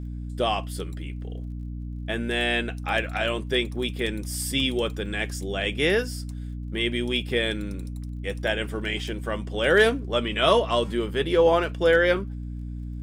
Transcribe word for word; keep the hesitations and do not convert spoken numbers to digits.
stop some people. And then I, I don't think we can see what the next leg is. Maybe we can get that information from Plarium. Let me know. I'll do a video on it, Plarium.